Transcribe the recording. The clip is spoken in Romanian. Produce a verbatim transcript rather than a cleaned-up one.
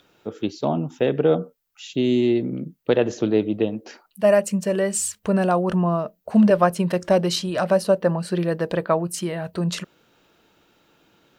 frison, febră și părea destul de evident. Dar ați înțeles până la urmă cum de v-ați infectat, deși aveați toate măsurile de precauție atunci?